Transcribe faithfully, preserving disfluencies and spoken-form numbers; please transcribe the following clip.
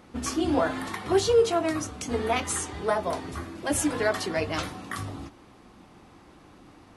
Teamwork, pushing each other to the next level. Let's see what they're up to right now.